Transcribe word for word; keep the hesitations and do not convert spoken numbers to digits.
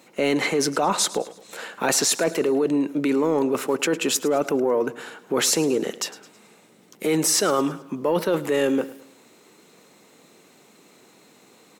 and his gospel. I suspected it wouldn't be long before churches throughout the world were singing it. In some, both of them